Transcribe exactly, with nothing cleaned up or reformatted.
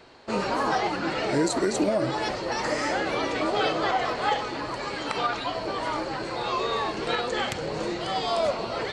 It's, it's warm.